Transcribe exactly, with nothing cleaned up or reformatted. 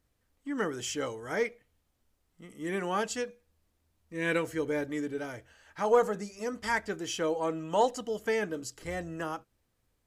You remember the show, right? You didn't watch it? Yeah, don't feel bad, neither did I. However, the impact of the show on multiple fandoms cannot